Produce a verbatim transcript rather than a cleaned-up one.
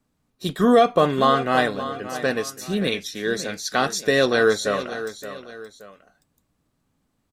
He grew up on Long Island and spent his teenage years in Scottsdale, Arizona.